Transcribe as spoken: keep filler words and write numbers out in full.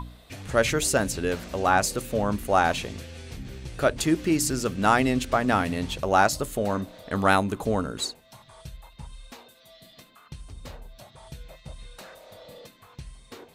Pressure sensitive elastiform flashing. Cut two pieces of nine inch by nine inch elastiform and round the corners.